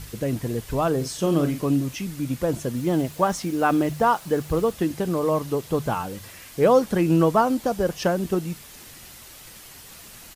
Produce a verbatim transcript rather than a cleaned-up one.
Proprietà intellettuale sono riconducibili, pensa, diviene quasi la metà del prodotto interno lordo totale e oltre il novanta per cento di